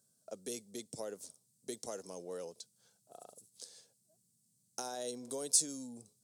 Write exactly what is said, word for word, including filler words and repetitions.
a big, big part of big part of my world. Uh, I'm going to